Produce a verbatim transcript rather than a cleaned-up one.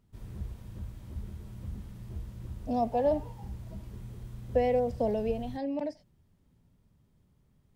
No, pero, pero solo vienes a almorzar.